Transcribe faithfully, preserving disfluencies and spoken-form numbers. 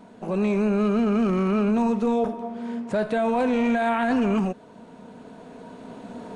النذر فتول عنه